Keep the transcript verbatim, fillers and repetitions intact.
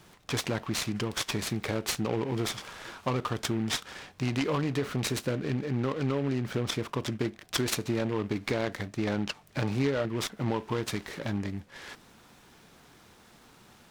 just like we see dogs chasing cats and all, all those other cartoons. The the only difference is that in, in no, normally in films you have got a big twist at the end or a big gag at the end, and here it was a more poetic ending.